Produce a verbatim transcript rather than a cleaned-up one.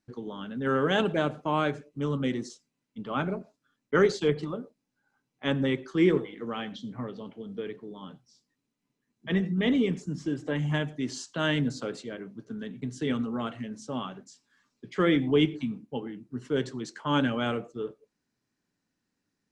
line, and they're around about five millimeters in diameter, very circular, and they're clearly arranged in horizontal and vertical lines. And in many instances, they have this stain associated with them that you can see on the right-hand side. It's the tree weeping what we refer to as kino out of the